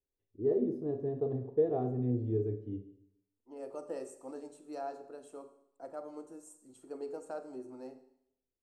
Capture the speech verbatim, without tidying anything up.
E é isso, né? Tô tentando recuperar as energias aqui. E acontece, quando a gente viaja pra show, acaba muitas, a gente fica meio cansado mesmo, né?